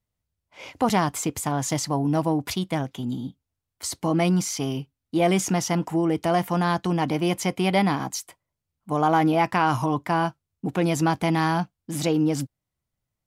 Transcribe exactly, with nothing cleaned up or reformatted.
Pořád si psal se svou novou přítelkyní. Vzpomeň si, jeli jsme sem kvůli telefonátu na devět set jedenáct. Volala nějaká holka, úplně zmatená, zřejmě z...